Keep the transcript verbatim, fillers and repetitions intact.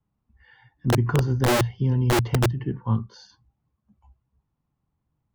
And because of that he only attempted it once.